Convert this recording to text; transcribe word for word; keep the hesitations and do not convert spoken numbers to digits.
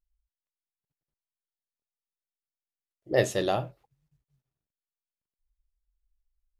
Mesela